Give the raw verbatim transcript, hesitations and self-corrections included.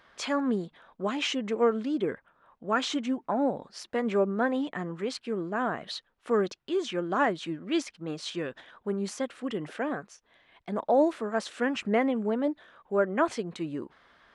Tell me, why should your leader, why should you all spend your money and risk your lives, for it is your lives you risk, messieurs, when you set foot in France, and all for us French men and women who are nothing to you?